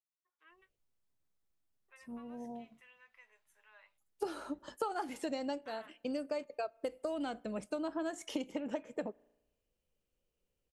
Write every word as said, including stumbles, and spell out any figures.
そ話聞いてるだけで辛い。う、そうなんですよね。なんか、うん。犬飼いとかペットオーナーっても人の話聞いてるだけでも